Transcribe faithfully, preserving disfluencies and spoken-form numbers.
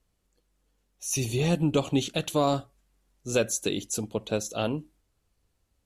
Sie werden doch nicht etwa…, setzte ich zum Protest an.